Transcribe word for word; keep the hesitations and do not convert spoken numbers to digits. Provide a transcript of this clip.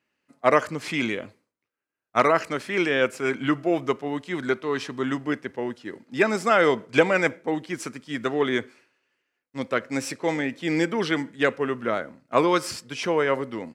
арахнофілія. Арахнофілія – це любов до павуків для того, щоб любити павуків. Я не знаю, для мене павуки – це такі доволі, ну так, насікомі, які не дуже я полюбляю. Але ось до чого я веду.